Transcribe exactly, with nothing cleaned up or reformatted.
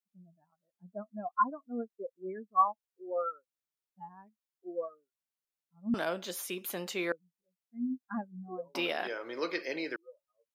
something about it. I don't know. I don't know if it wears off or sags or I don't know, just seeps into your. I have no idea. Yeah, I mean, look at any of the Real